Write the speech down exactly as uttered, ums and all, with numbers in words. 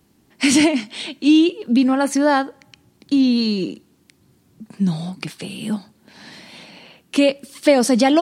Y vino a la ciudad y... No, qué feo. Qué feo. O sea, ya lo